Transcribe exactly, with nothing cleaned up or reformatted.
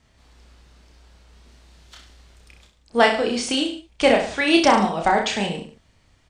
Like what you see? Get a free demo of our training.